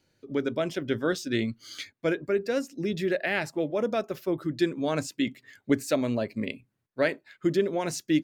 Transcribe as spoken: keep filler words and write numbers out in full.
with a bunch of diversity. But it, but it does lead you to ask, well, what about the folk who didn't want to speak with someone like me, right? Who didn't want to speak